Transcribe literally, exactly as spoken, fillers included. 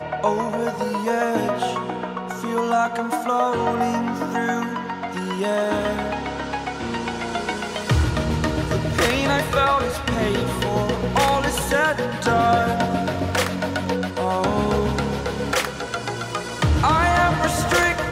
Over the edge, feel like I'm floating through the air. The pain I felt is paid for, all is said and done. Oh, I am restricted.